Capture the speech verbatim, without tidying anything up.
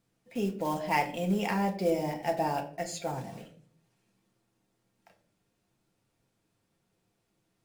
people had any idea about astronomy?